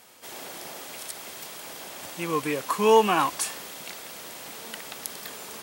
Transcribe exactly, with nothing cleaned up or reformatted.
He will be a cool mount.